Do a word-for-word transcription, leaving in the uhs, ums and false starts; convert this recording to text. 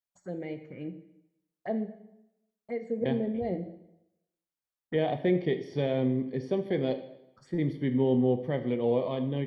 pasta making, and it's a Yeah. win-win-win. Yeah, I think it's um, it's something that seems to be more and more prevalent, or I know